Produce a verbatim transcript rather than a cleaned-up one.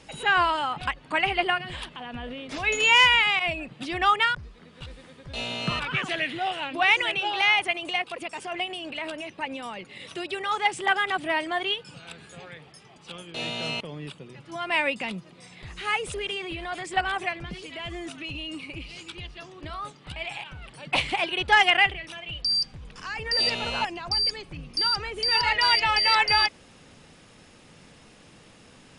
Eso. ¿Cuál es el eslogan? A la Madrid. Muy bien. You know now? ¿Qué es el eslogan? Bueno, en inglés, en inglés, por si acaso habla en inglés o en español. Do you know the slogan of Real Madrid? Uh, sorry. Too American. Hi, sweetie, do you know the slogan of Real Madrid? She doesn't speak English. ¿No? El, el grito de guerra del Real Madrid. Ay, no lo sé, perdón. Aguante Messi. No, Messi no es Real Madrid. No, no, no, no.